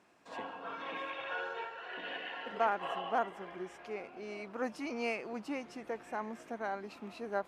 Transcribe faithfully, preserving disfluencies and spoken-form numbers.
Bardzo, bardzo bliskie i w rodzinie, u dzieci tak samo staraliśmy się zawsze